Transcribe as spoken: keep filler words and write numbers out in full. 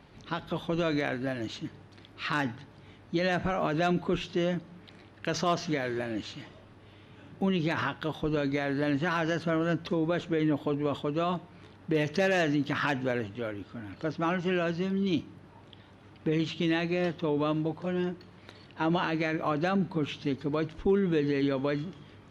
حق خدا گردنشه. حد یه نفر آدم کشته، قصاص گردنشه. اونی که حق خدا گردنشه، حضرت فرمودن توبهش بین خود و خدا بهتر از این که حد برش جاری کنن. پس معلومش لازم نی به هیچ کی نگه توبه بکنه. اما اگر آدم کشته که باید پول بده یا باید